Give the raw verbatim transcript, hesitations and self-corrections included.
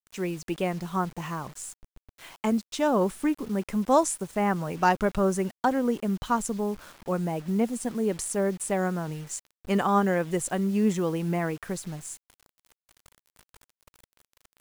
mysteries began to haunt the house, and Joe frequently convulsed the family by proposing utterly impossible or magnificently absurd ceremonies in honor of this unusually merry Christmas.